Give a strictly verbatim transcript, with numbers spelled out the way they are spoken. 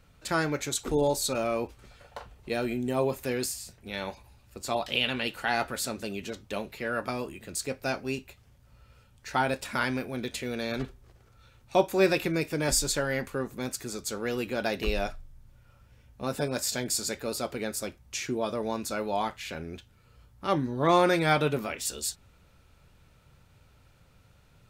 time, which is cool, so, you know, you know if there's, you know, if it's all anime crap or something you just don't care about, you can skip that week. Try to time it when to tune in. Hopefully they can make the necessary improvements, because it's a really good idea. The only thing that stinks is it goes up against, like, two other ones I watch, and I'm running out of devices.